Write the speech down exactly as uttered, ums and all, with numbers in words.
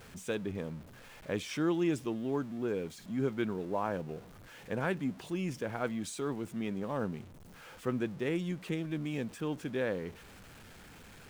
said to him, "As surely as the Lord lives, you have been reliable, and I'd be pleased to have you serve with me in the army. From the day you came to me until today,